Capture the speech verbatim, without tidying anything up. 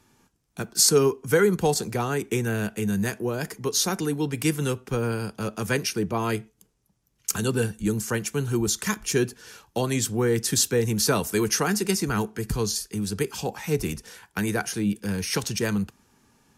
Uh, so very important guy in a in a network, but sadly will be given up uh, uh, eventually by another young Frenchman who was captured on his way to Spain himself. They were trying to get him out because he was a bit hot-headed and he'd actually uh, shot a German